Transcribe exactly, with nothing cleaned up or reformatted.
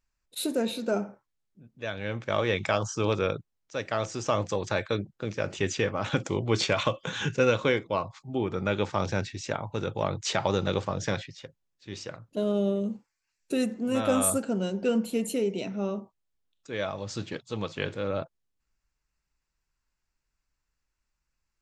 是的，是的。两个人表演钢丝或者在钢丝上走才更更加贴切吧。独木桥真的会往木的那个方向去想，或者往桥的那个方向去想去想。嗯，对，那钢丝那可能更贴切一点哈。对啊，我是觉这么觉得的。